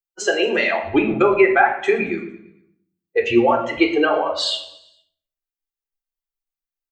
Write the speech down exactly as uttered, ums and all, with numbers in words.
us an email. We will get back to you if you want to get to know us.